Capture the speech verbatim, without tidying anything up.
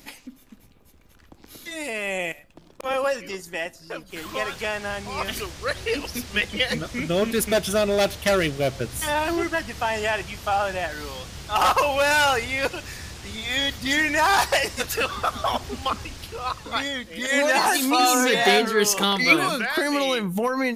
Yeah. What was dispatch? You, you got a gun on you? Off the rails, man. No, no dispatch is not allowed to carry weapons. Uh, we're about to find out if you follow that rule. Oh well, you you do not. Oh my god! You do what not. What does he mean? A dangerous combo. You a criminal informant.